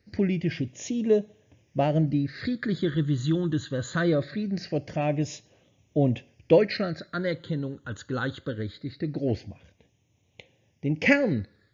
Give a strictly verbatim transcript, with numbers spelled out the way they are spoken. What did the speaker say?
Politische Ziele waren die friedliche Revision des Versailler Friedensvertrages und Deutschlands Anerkennung als gleichberechtigte Großmacht. Den Kern